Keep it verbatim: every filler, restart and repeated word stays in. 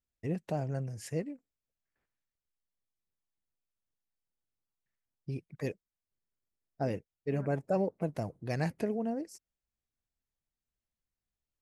¿Eres estás hablando en serio? Y, pero, a ver, pero partamos, partamos. ¿Ganaste alguna vez?